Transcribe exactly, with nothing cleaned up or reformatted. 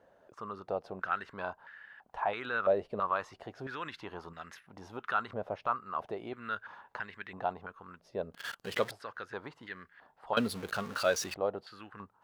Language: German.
so eine Situation gar nicht mehr teile, weil ich genau weiß, ich kriege sowieso nicht die Resonanz. Das wird gar nicht mehr verstanden. Auf der Ebene kann ich mit denen gar nicht mehr kommunizieren. Und ich glaube, das ist auch ganz sehr wichtig im Freundes- und Bekanntenkreis, sich Leute zu suchen,